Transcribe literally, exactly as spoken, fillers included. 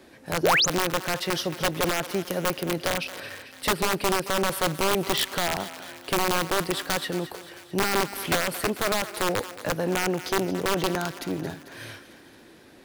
edhe për neve ka qenë shumë problematike edhe kemi dash, gjithmonë kemi thonë se bëjmë diçka, kemi na bërë diçka që nuk, na nuk flasim për ato, edhe na nuk kemi në rolin e atyne.